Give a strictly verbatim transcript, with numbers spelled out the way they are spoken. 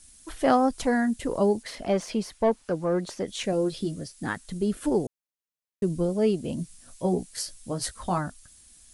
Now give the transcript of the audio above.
Phil turned to Oakes as he spoke the words that showed he was not to be fooled to believing Oakes was Clark.